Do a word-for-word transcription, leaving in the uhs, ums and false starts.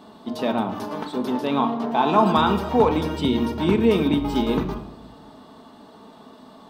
bicara. So kita tengok, kalau mangkuk licin, piring licin,